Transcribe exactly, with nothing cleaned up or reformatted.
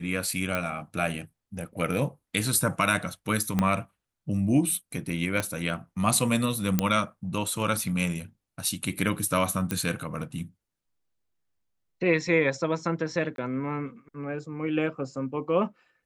querías ir a la playa, ¿de acuerdo? Eso está en Paracas. Puedes tomar un bus que te lleve hasta allá. Más o menos demora dos horas y media, así que creo que está bastante cerca para ti. Sí, sí, está bastante cerca, no, no es muy lejos tampoco.